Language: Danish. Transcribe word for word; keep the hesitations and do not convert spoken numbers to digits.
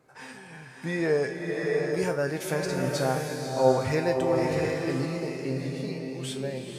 Vi, øh, vi har været lidt faste i en tak, og Helle, du er ikke alene en helt usædvanlig